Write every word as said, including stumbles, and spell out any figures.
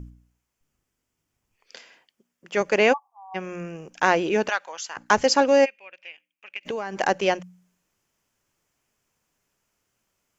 Yo creo que... mm, ah, y otra cosa, ¿haces algo de deporte? Porque tú ant- a ti antes